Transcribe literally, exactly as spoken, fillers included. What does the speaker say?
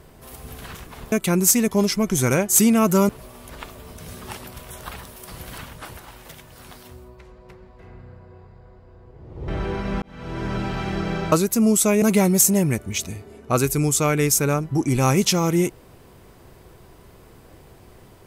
Kendisiyle konuşmak üzere Sina Dağı'nın Hazreti Musa'ya gelmesini emretmişti. Hazreti Musa aleyhisselam bu ilahi çağrıya